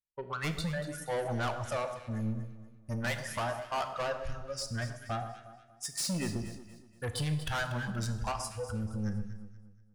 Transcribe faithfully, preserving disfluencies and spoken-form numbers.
But when eighteen ninety-four went out without rain, and ninety-five hot, dry, perilous ninety-five succeeded it, there came a time when it was impossible to make a living.